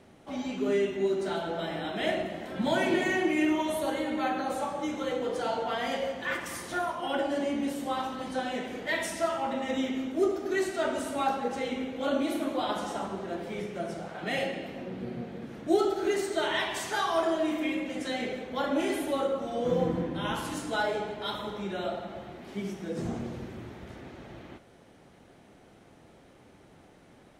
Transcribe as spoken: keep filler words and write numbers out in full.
गएको चाल पाएँ। आमेन। मैले मेरो शरीरबाट शक्ति गएको चाल पाएँ। एक्स्ट्रा अर्डिनरी विश्वासले चाहिँ एक्स्ट्रा अर्डिनरी उत्कृष्ट विश्वासले चाहिँ परमेश्वरको आशिष आफूतिर खिच्दछ। आमेन। उत्कृष्ट एक्स्ट्रा अर्डिनरी फेथले चाहिँ परमेश्वरको आशिषलाई आफूतिर खिच्दछ।